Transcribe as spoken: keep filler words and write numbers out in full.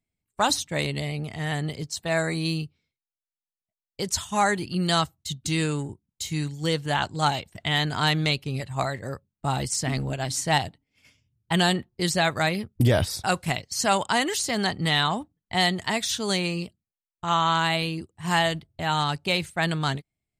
frustrating, and it's very, it's hard enough to do to live that life. And I'm making it harder by saying what I said. And I, is that right? Yes. Okay. So I understand that now. And actually, I had a gay friend of mine